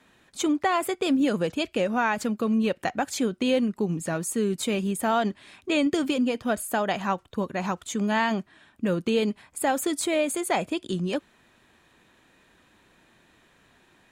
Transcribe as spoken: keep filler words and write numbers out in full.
Chúng ta sẽ tìm hiểu về thiết kế hoa trong công nghiệp tại Bắc Triều Tiên cùng giáo sư Choi Hee-son, đến từ Viện Nghệ thuật sau đại học thuộc Đại học Trung Ngang. Đầu tiên, giáo sư Choi sẽ giải thích ý nghĩa